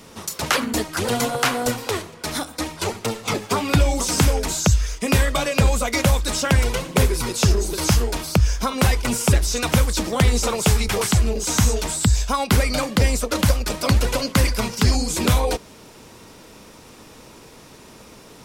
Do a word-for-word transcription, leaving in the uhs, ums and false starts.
In the club. I'm loose, loose, and everybody knows I get off the train. Baby's the truth, the truth. I'm like Inception, I play with your brains, I don't sleep or snooze, snooze. I don't play no games, so don't, don't, don't, don't get it confused, no.